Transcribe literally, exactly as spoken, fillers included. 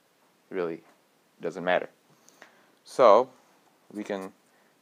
really doesn't matter. So we can